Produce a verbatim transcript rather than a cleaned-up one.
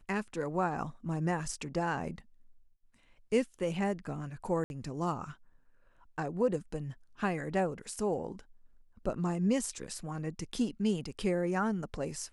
After a while, my master died. If they had gone according to law, I would have been hired out or sold, but my mistress wanted to keep me to carry on the place